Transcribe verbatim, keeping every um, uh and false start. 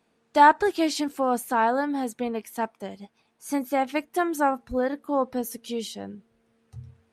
The application for asylum has been accepted, since they are victims of political persecution.